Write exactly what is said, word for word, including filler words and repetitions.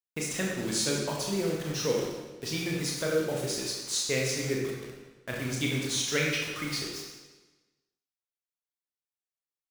His temper was so utterly uncontrolled that even his fellow officers could scarcely live with him, and he was given to strange caprices.